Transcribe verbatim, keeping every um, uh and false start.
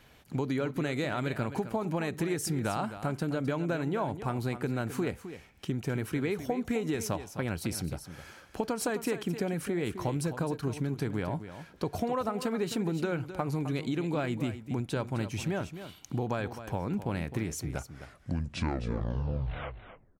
모두 열 분에게 아메리카노 쿠폰 보내드리겠습니다. 당첨자 명단은요, 방송이 끝난 후에 김태현의 프리웨이 홈페이지에서 확인할 수 있습니다. 포털 사이트에 김태현의 프리웨이 검색하고 들어오시면 되고요. 또 콩으로 당첨이 되신 분들 방송 중에 이름과 아이디 문자 보내주시면 모바일 쿠폰 보내드리겠습니다. 문자